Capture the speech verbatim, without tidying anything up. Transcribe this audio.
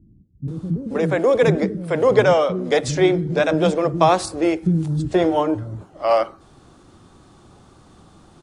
But if I do get a, if I do get a get stream, then I'm just going to pass the stream on, uh,